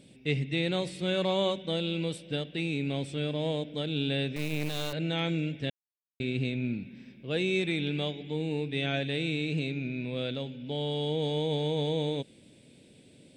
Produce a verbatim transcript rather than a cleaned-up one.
اهدنا الصراط المستقيم صراط الذين أنعمت عليهم غير المغضوب عليهم ولا الضالين.